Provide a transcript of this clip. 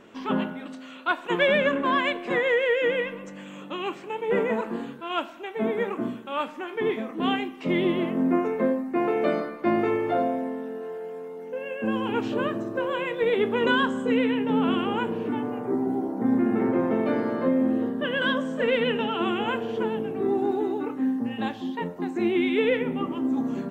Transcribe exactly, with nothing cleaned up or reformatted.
Öffne mir, mein Kind, öffne mir, öffne mir, öffne mir, mein Kind. Löschet dein Lieb, lass sie löschen. Lass sie löschen nur, löschet sie immer zu.